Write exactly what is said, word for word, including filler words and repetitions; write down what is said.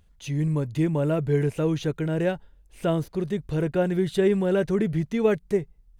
चीनमध्ये मला भेडसावू शकणाऱ्या सांस्कृतिक फरकांविषयी मला थोडी भीती वाटते.